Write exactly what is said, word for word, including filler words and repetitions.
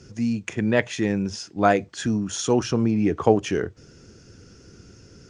the connections like to social media culture.